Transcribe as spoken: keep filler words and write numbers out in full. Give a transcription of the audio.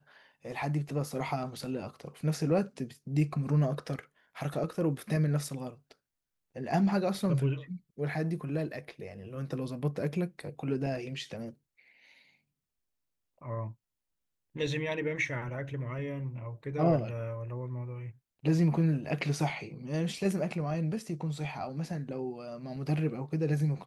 الحاجات دي بتبقى الصراحة مسلية أكتر، وفي نفس الوقت بتديك مرونة أكتر، حركة أكتر، وبتعمل نفس الغرض. الأهم حاجة أصلا طب في وال- الجيم والحاجات دي كلها الأكل، يعني لو أنت لو ظبطت أكلك كل ده هيمشي تمام. اه لازم يعني بمشي على أكل معين أو كده، اه، ولا ولا هو الموضوع إيه؟ لازم يكون الأكل صحي، مش لازم أكل معين بس يكون صحي، أو مثلا لو مع مدرب أو كده لازم يكون